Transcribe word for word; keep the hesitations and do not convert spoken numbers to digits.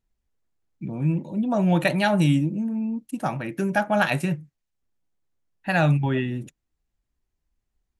Đúng. Nhưng mà ngồi cạnh nhau thì cũng thi thoảng phải tương tác qua lại chứ, hay là ngồi